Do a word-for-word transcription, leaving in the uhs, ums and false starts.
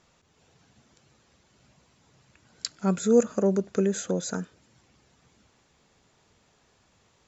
обзор робот пылесоса